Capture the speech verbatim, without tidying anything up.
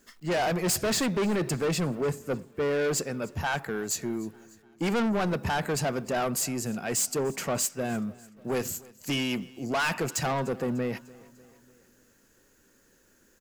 Yeah, I mean, especially being in a division with the Bears and the Packers, who, even when the Packers have a down season, I still trust them with the lack of talent that they may have.